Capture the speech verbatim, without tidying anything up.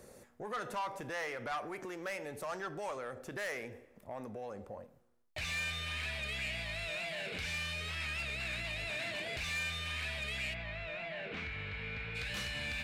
We're going to talk today about weekly maintenance on your boiler today on The Boiling Point.